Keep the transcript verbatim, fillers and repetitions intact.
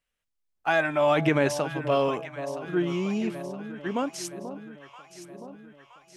I don't know. I give myself about three, three months.